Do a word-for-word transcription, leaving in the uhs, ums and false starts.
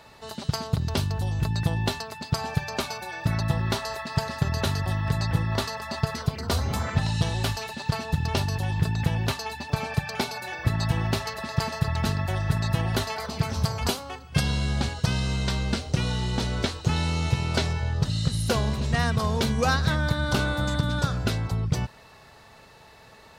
そんなもんは